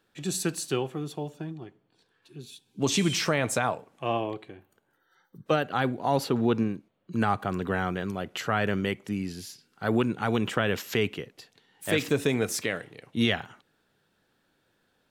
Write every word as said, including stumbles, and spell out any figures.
She just sits still for this whole thing? Like, is... Well, she would trance out. Oh, okay. But I also wouldn't knock on the ground and like try to make these. I wouldn't. I wouldn't try to fake it. Fake if, the thing that's scaring you. Yeah.